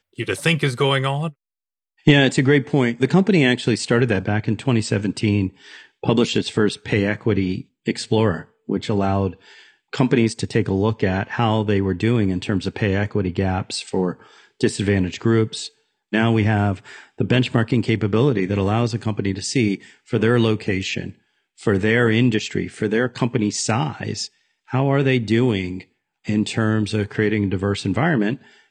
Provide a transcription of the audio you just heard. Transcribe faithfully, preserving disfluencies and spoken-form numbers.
you to think is going on? Yeah, it's a great point. The company actually started that back in twenty seventeen, published its first Pay Equity Explorer, which allowed companies to take a look at how they were doing in terms of pay equity gaps for disadvantaged groups. Now we have the benchmarking capability that allows a company to see for their location, for their industry, for their company size, how are they doing in terms of creating a diverse environment?